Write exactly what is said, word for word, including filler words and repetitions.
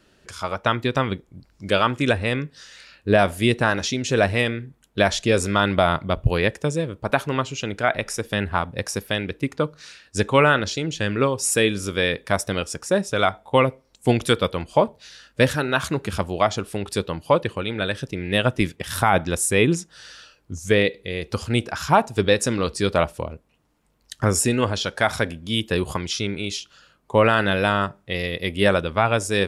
ככה רתמתי אותם וגרמתי להם להביא את האנשים שלהם להשקיע זמן בפרויקט הזה, ופתחנו משהו שנקרא אקס אף אן Hub, אקס אף אן בטיקטוק, זה כל האנשים שהם לא Sales ו-Customer Success, אלא כל הפונקציות התומכות, ואיך אנחנו כחבורה של פונקציות תומכות יכולים ללכת עם נרטיב אחד לסיילס, ותוכנית אחת, ובעצם להוציא אותה לפועל. אז עשינו השקה חגיגית, היו חמישים איש, כל ההנהלה אה, הגיעה לדבר הזה,